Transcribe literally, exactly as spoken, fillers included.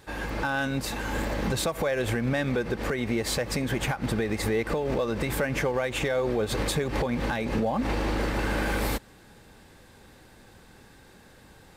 and the software has remembered the previous settings, which happened to be this vehicle. Well, the differential ratio was two point eight one.